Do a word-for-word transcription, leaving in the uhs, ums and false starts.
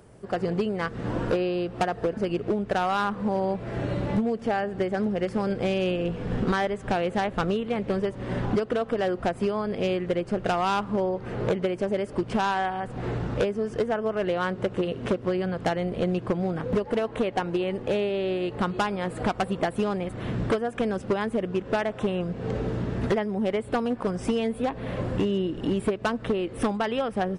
Educación digna eh, para poder seguir un trabajo. Muchas de esas mujeres son eh, madres cabeza de familia, entonces yo creo que la educación, el derecho al trabajo, el derecho a ser escuchadas, eso es, es algo relevante que, que he podido notar en, en mi comuna. Yo creo que también eh, campañas, capacitaciones, cosas que nos puedan servir para que las mujeres tomen conciencia y, y sepan que son valiosas.